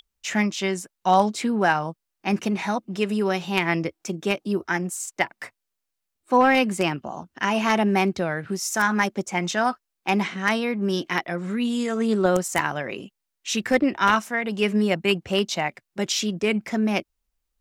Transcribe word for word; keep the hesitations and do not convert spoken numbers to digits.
trenches all too well and can help give you a hand to get you unstuck. For example, I had a mentor who saw my potential and hired me at a really low salary. She couldn't offer to give me a big paycheck, but she did commit